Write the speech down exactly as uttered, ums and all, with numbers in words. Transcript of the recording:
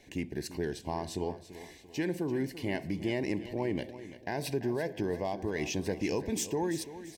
keep it as clear as possible. Jennifer Ruth Camp began employment as the Director of Operations at the Open Stories